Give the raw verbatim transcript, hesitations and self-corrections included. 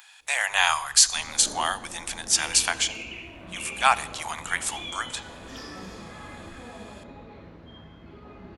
"There now," exclaimed the squire with infinite satisfaction. "You've got it, you ungrateful brute."